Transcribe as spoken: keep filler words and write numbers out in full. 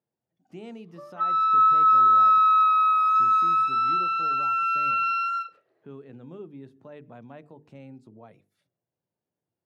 Danny decides to take a wife. He sees the beautiful Roxanne, who in the movie is played by Michael Caine's wife.